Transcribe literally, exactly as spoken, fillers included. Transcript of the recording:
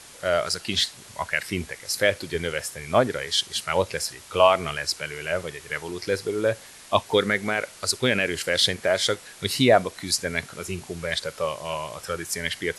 az a kis, akár fintech, ezt fel tudja növeszteni nagyra, és, és már ott lesz, hogy egy Klarna lesz belőle, vagy egy Revolut lesz belőle, akkor meg már azok olyan erős versenytársak, hogy hiába küzdenek az inkumbens, tehát a, a, a tradicionális piac